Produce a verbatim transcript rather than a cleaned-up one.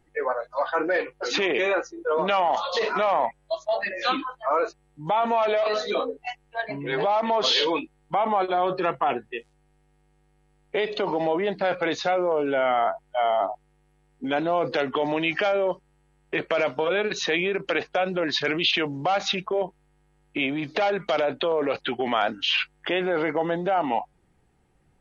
que van a trabajar menos, pero sí. no quedan sin trabajo. No, no. Ahora sí. Vamos a la vamos, vamos a la otra parte. Esto, como bien está expresado la, la, la nota, el comunicado, es para poder seguir prestando el servicio básico y vital para todos los tucumanos. ¿Qué les recomendamos?